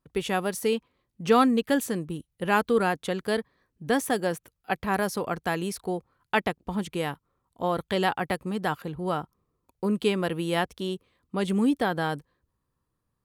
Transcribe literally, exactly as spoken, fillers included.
پشاور سے John Nicholson بھی راتوں رات چل کر دس اگست اٹھارہ سو اڈتالیس کو اٹک پہنچ گیا اور قلعہ اٹک میں داخل ہوا ان کے مرویات کی مجموعی تعداد